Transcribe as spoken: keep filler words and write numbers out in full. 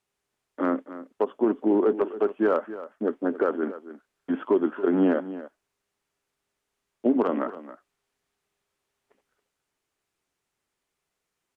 Поскольку эта статья «Смертная казнь» из кодекса не убрана,